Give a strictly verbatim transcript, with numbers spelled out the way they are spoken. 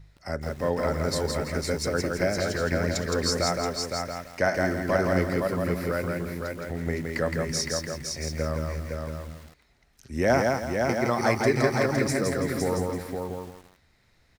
on the boat on this one because that's already passed. You already went to go stock. Got your buttermilk from your friend, homemade gummies. And, um, yeah, yeah, you know, I did have gummies though before.